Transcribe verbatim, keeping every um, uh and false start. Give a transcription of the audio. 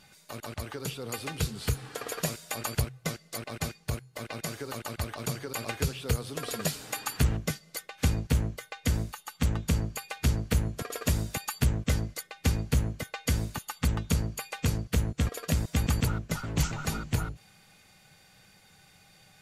Arkadaşlar hazır mısınız? Arkadaşlar hazır mısınız?